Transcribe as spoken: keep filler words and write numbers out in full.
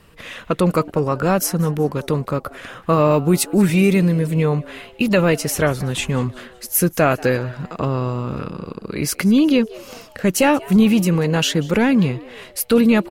о том, как полагаться на Бога, о том, как э, быть уверенными в Нем. И давайте сразу начнем с цитаты э, из книги. «Хотя в невидимой нашей брани столь необходимо